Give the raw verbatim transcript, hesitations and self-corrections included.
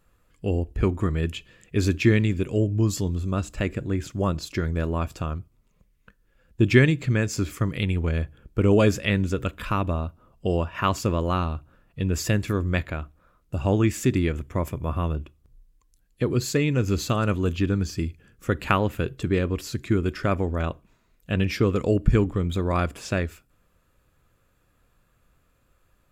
or pilgrimage, is a journey that all Muslims must take at least once during their lifetime. The journey commences from anywhere, but always ends at the Kaaba, or House of Allah, in the center of Mecca, the holy city of the Prophet Muhammad. It was seen as a sign of legitimacy for a caliphate to be able to secure the travel route and ensure that all pilgrims arrived safe.